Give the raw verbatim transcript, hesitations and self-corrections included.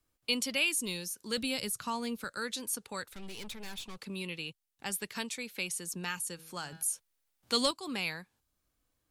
In today's news, Libya is calling for urgent support from the international community as the country faces massive floods. The local mayor,